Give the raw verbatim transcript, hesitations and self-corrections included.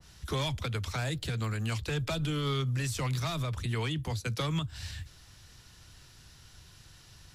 Corps près de Praec, dans le Niortais. Pas de blessure grave a priori pour cet homme